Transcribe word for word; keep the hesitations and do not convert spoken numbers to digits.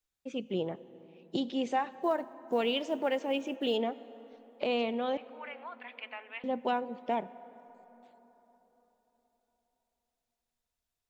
disciplina. Y quizás por, por irse por esa disciplina, eh, no descubren otras que tal vez le puedan gustar.